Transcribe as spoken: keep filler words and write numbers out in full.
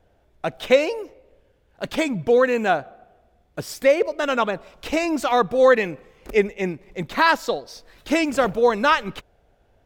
A king? A king born in a, a stable? No, no, no, man. Kings are born in, in, in, in castles. Kings are born not in